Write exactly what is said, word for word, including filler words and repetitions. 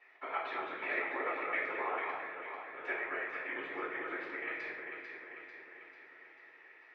Perhaps he was a cave where nothing made the line. At any rate, he was worth investigating.